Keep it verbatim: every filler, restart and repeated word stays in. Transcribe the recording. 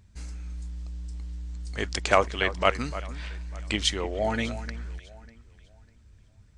Hit the calculate button, gives you a warning.